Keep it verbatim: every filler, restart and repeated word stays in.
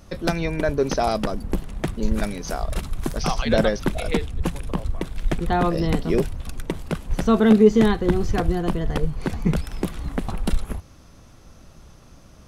Ito lang yung nandun sa bag. Yun lang yun sa akin. Tapos okay, the rest. Okay, yung tawag na ito. Sa sobrang busy natin, yung scab natin pinatay.